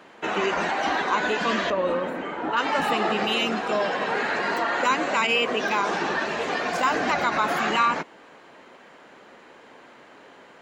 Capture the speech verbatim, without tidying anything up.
Aquí con todos, tanto sentimiento, tanta ética, tanta capacidad.